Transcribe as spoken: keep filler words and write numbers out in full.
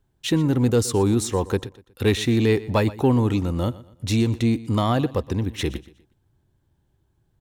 Russian നിർമ്മിത Soyuz rocket റഷ്യയിലെ ബൈകോണൂരിൽ നിന്ന് ജിഎംടി നാല് പത്തിന് വിക്ഷേപിച്ചു.